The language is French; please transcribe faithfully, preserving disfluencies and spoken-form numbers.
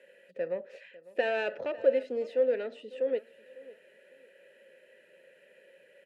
Avant. Sa propre définition de l'intuition, mais